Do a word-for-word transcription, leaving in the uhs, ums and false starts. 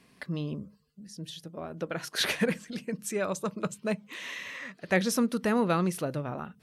mi, myslím si, že to bola dobrá skúška reziliencia osobnostnej. Takže som tú tému veľmi sledovala.